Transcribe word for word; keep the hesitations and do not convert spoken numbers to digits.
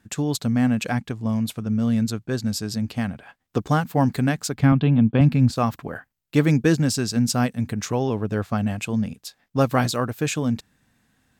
tools to manage active loans for the millions of businesses in Canada. The platform connects accounting and banking software, giving businesses insight and control over their financial needs. Levrise Artificial Intelligence